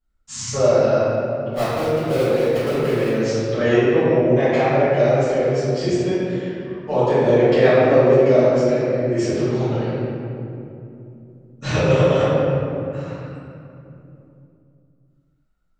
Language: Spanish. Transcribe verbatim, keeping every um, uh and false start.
sea, parte de tu perfil, ¿qué preferirías? ¿Reír como una cabra cada vez que hables un chiste o tener que aplaudir cada vez que alguien dice tu nombre?